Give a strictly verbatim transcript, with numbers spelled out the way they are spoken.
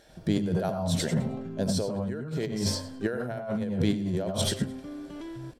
be the downstream. And so in your case, you're having it be the upstream.